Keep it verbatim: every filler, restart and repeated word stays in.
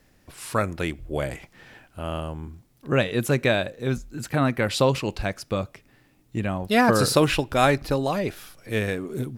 friendly way. Um, right. It's like a, it was, it's kind of like our social textbook, you know. Yeah, for, it's a social guide to life. It, it,